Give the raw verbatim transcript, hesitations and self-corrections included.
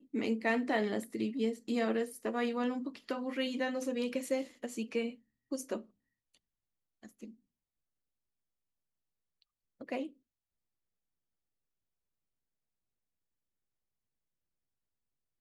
Me encantan las trivias y ahora estaba igual un poquito aburrida, no sabía qué hacer, así que justo. Así. Ok.